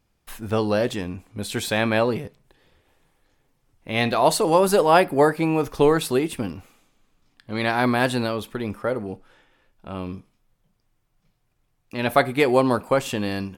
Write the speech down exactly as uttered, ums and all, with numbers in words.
the legend, Mister Sam Elliott. And also, what was it like working with Cloris Leachman? I mean, I imagine that was pretty incredible. Um, and if I could get one more question in,